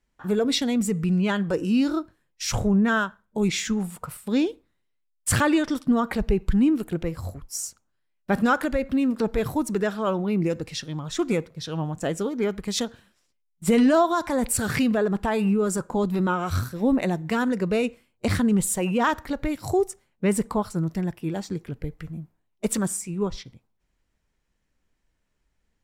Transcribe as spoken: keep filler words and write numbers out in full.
ולא משנה אם זה בניין בעיר, שכונה או יישוב כפרי, צריכה להיות לו תנועה כלפי פנים וכלפי חוץ. והתנועה כלפי פנים וכלפי חוץ, בדרך כלל אומרים להיות בקשר עם הרשות, להיות בקשר עם המועצה האזורית, להיות בקשר... זה לא רק על הצרכים ועל מתי יהיו הזעקות ומערך חירום, אלא גם לגבי איך אני מסייעת כלפי חוץ, ואיזה כוח זה נותן לקהילה שלי כלפי פנים. עצם הסיוע שלי.